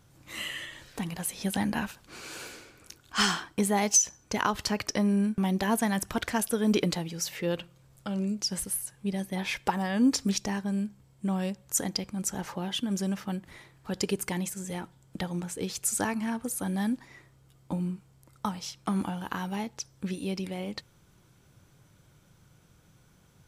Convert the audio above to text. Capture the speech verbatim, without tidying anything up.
Danke, dass ich hier sein darf. Ah, ihr seid der Auftakt in mein Dasein als Podcasterin, die Interviews führt. Und das ist wieder sehr spannend, mich darin neu zu entdecken und zu erforschen. Im Sinne von, heute geht es gar nicht so sehr darum, was ich zu sagen habe, sondern um euch, um eure Arbeit, wie ihr die Welt